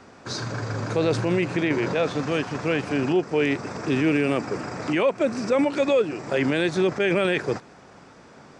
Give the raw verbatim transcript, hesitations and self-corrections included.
Kao da smo mi krivi. Ja sam dvojicu, trojicu izlupao i izjurio napolje. I opet samo kad dođu, a i mene će do pegla neko.